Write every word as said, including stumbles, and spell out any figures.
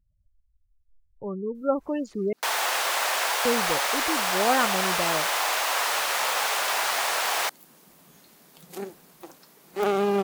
অনুগ্ৰহ কৰি জোৰে কৰিব, এইটো বৰ আমনিদায়ক।